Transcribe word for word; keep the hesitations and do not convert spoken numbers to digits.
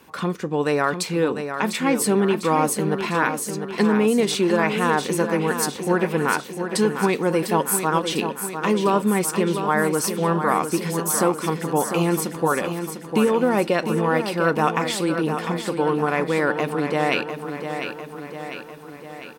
comfortable they are comfortable too. They are I've tried too. so many I've bras so in, the past, in the past, and the main issue that I have is that they weren't supportive enough to the point where they felt slouchy. I love my Skims wireless form bra because it's so comfortable and supportive. The older I get, the more I care about actually being comfortable in what I wear every day.